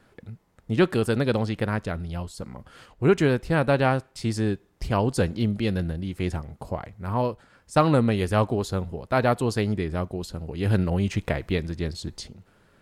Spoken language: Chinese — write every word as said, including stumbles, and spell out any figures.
你就隔着那个东西跟他讲你要什么。我就觉得天啊，大家其实调整应变的能力非常快，然后商人们也是要过生活，大家做生意的也是要过生活，也很容易去改变这件事情。